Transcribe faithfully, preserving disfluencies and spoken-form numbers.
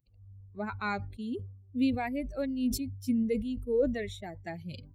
वह आपकी विवाहित और निजी जिंदगी को दर्शाता है।